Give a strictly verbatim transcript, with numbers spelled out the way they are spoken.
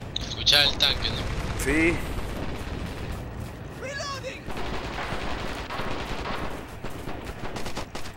Escuchaba el tanque, ¿no? Sí.